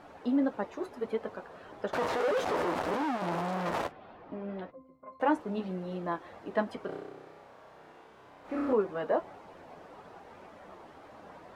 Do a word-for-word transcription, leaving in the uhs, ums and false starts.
именно почувствовать это как... Потому что второе, что пространство нелинейно, и там типа... Первое, да?